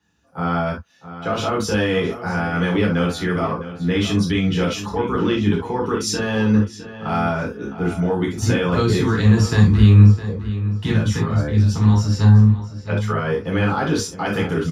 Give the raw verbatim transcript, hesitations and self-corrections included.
Uh, Josh, I would say, uh, man, we have notes here about nations being judged corporately due to corporate sin. Uh, there's more we could say. Like those who were innocent being given sickness because of someone else's sin. That's right. And man, I just, I think there's